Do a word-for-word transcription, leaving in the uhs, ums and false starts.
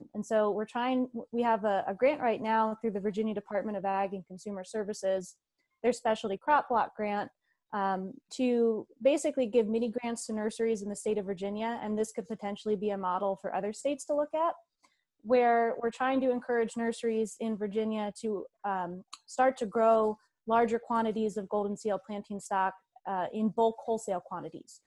And so we're trying, we have a, a grant right now through the Virginia Department of Ag and Consumer Services, their specialty crop block grant, um, to basically give mini grants to nurseries in the state of Virginia. And this could potentially be a model for other states to look at, where we're trying to encourage nurseries in Virginia to um, start to grow larger quantities of golden seal planting stock uh, in bulk wholesale quantities.